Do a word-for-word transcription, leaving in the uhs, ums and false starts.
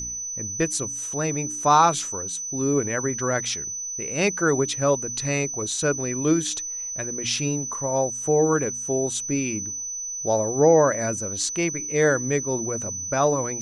and bits of flaming phosphorus flew in every direction. The anchor which held the tank was suddenly loosed, and the machine crawled forward at full speed, while a roar as of escaping air mingled with a bellowing